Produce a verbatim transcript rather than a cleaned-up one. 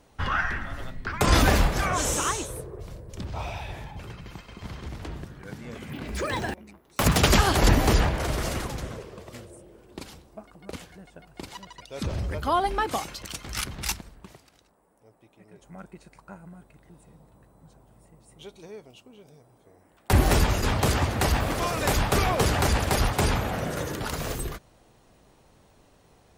Recalling my bot. ماركي تلقاها ماركي تلوزي جات الهيفن شكون جا الهيفن